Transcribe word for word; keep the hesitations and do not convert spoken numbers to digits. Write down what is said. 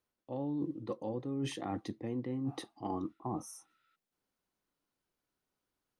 All the others are dependent on us.